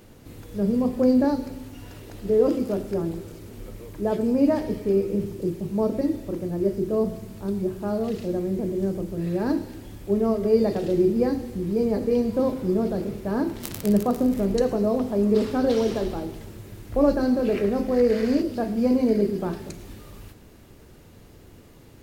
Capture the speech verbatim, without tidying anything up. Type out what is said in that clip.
Nos dimos cuenta de dos situaciones. La primera es que es el postmortem, porque en realidad si todos han viajado y seguramente han tenido oportunidad, uno ve la cartelería y viene atento y nota que está en los pasos de frontera cuando vamos a ingresar de vuelta al país. Por lo tanto, lo que no puede venir ya viene en el equipaje.